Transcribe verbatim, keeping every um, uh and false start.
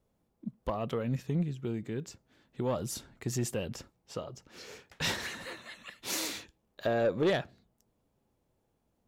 bad or anything. He's really good. He was, because he's dead. Sad. uh, but yeah.